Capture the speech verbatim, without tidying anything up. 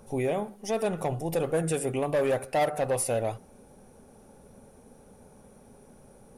Oczekuję, że ten komputer będzie wyglądał jak tarka do sera.